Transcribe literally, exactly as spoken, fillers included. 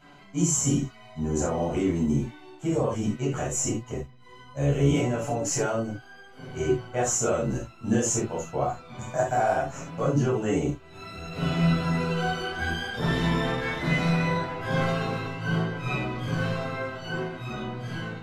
Ici, nous avons réuni théorie et pratique, rien ne fonctionne et personne ne sait pourquoi. Bonne journée!